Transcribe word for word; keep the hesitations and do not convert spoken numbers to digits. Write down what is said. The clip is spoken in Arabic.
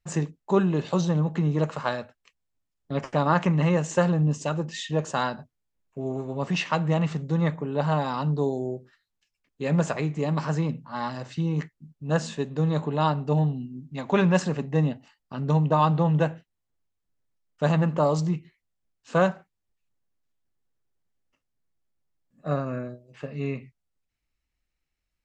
كل الحزن اللي ممكن يجي لك في حياتك. يعني كان معاك ان هي السهل ان السعاده تشتري لك سعاده، ومفيش حد يعني في الدنيا كلها عنده يا اما سعيد يا اما حزين. ع- في ناس في الدنيا كلها عندهم، يعني كل الناس اللي في الدنيا عندهم ده وعندهم ده. فاهم انت قصدي؟ ف آه فايه